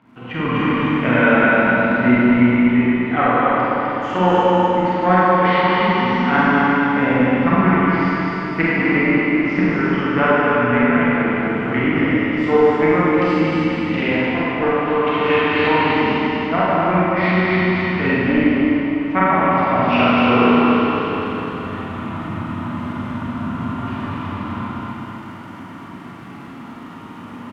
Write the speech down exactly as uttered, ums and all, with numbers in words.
choosing uh, the, the, the arrow. So it's quite a short thesis, and uh, numbering is technically similar to that of the mechanical reasoning. So we're going to see uh, talk about talk about short thesis. Now I'm going to show you uh, the Fermat function. So